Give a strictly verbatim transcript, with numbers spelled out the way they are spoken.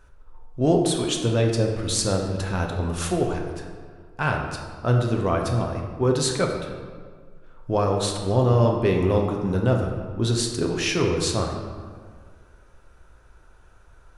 warts which the later serpent had on the forehead and under the right eye were discovered, whilst one arm being longer than another was a still surer sign.